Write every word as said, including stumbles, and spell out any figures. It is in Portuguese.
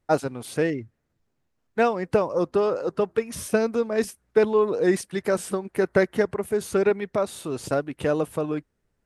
Ah, eu não sei. Não, então, eu tô, eu tô pensando, mas pela explicação que até que a professora me passou, sabe? Que ela falou